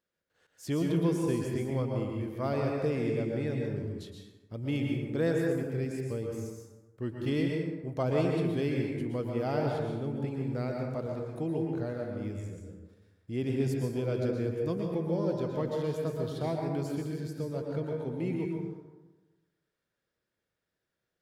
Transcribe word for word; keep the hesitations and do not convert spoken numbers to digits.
Se um de vocês tem um amigo e vai até ele à meia-noite, amigo, empresta-me três pães, porque um parente veio de uma viagem e não tenho nada para lhe colocar na mesa. E ele responderá de dentro: não me incomode, a porta já está fechada e meus filhos estão na cama comigo.